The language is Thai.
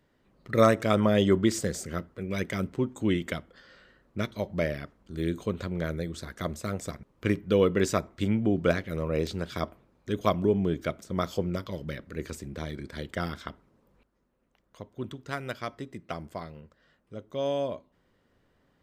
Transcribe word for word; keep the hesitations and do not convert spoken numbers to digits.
รายการ Mind Your Business ครับเป็นรายการพูดคุยกับนักออกแบบหรือคนทำงานในอุตสาหกรรมสร้างสรรค์ผลิตโดยบริษัท Pink Blue Black and Orange นะครับด้วยความร่วมมือกับสมาคมนักออกแบบเรขาสินไทยหรือไทก้าครับขอบคุณทุกท่านนะครับที่ติดตามฟังแล้วก็